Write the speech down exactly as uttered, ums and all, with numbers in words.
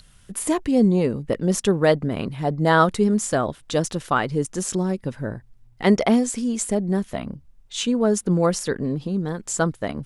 Sepia knew that Mister Redmain had now to himself justified his dislike of her, and as he said nothing, she was the more certain he meant something